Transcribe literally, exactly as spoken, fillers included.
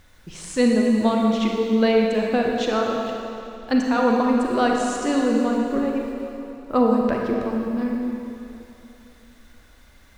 We sin of mine she will lay to her charge, and how am I to lie still in my grave? Oh, I beg your pardon, Mary.